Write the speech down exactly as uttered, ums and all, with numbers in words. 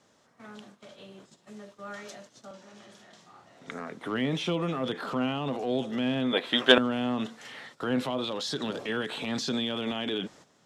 crown of the age, and the glory of children is their father. Uh, grandchildren are the crown of old men. Like, you've been around. Grandfathers. I was sitting with Eric Hansen the other night at a